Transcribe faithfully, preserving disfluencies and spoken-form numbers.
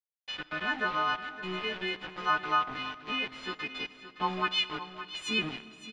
помочь силу.